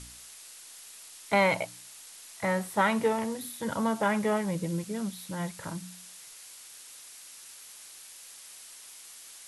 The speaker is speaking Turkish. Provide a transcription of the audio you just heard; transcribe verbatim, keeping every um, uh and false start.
E, e, sen görmüşsün ama ben görmedim biliyor musun Erkan?